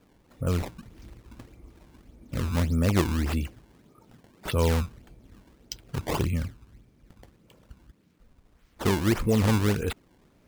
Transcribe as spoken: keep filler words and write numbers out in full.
That was, that was like mega easy. So, let's see here. So, Route one hundred is